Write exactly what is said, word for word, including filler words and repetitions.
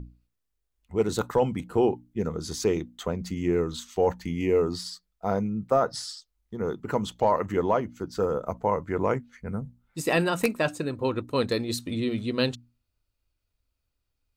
Whereas a Crombie coat, you know, as I say, twenty years, forty years, and that's, you know, it becomes part of your life. It's a, a part of your life, you know. And I think that's an important point. And you you, you mentioned